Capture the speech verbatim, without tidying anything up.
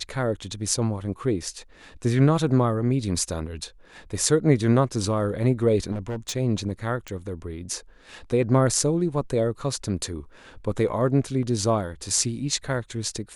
character to be somewhat increased. They do not admire a medium standard. They certainly do not desire any great and abrupt change in the character of their breeds. They admire solely what they are accustomed to, but they ardently desire to see each characteristic